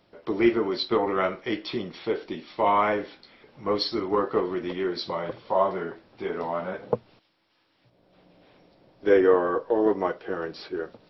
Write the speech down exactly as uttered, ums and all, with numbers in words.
I believe it was built around eighteen fifty-five. Most of the work over the years my father did on it. They are all of my parents here.